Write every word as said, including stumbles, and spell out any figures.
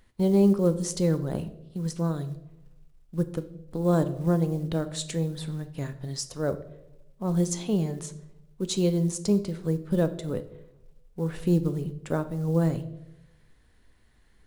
In an angle of the stairway he was lying, with the blood running in dark streams from a gap in his throat, while his hands, which he had instinctively put up to it, were feebly dropping away.